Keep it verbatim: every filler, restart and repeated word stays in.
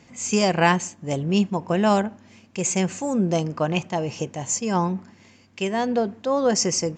sierras del mismo color que se funden con esta vegetación, quedando todo ese sector